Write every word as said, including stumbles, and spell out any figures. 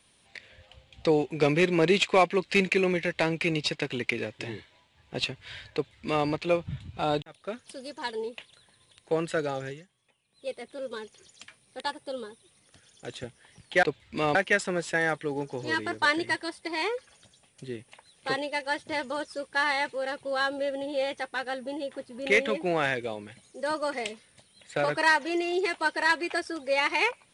तो गंभीर मरीज को आप लोग तीन किलोमीटर टांग के नीचे तक लेके जाते हैं? अच्छा, तो आ, मतलब आ, आपका सुगी फाड़नी। कौन सा गांव है ये? ये तेतुलमार, छोटा तेतुलमार। अच्छा, क्या तो आ, क्या समस्याएं आप लोगों को हो रही है? यहाँ पर पानी का कष्ट है जी। पानी का कष्ट है, बहुत सूखा है, पूरा कुआं में भी नहीं है, चापाकल भी नहीं, कुछ भी नहीं है। कुआं है गाँव में? दो गो है, पोखरा भी नहीं है, पोखरा भी तो सूख गया है।